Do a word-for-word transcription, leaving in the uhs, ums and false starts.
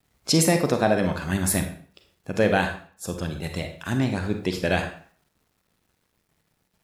小さいことからでも構いません。例えば、外に出て雨が降ってきたら、